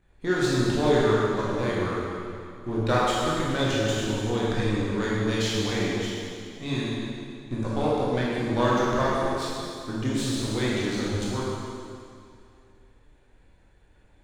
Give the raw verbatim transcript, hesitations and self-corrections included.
Here is the employer of labor, who adopts crooked measures to avoid paying the regulation wage, and, in the hope of making larger profits, reduces the wages of his workers.